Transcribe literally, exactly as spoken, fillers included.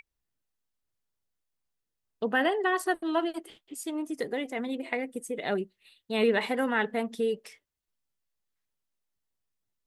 وبعدين العسل الابيض تحسي ان انتي تقدري تعملي بيه حاجات كتير قوي. يعني بيبقى حلو مع البان كيك.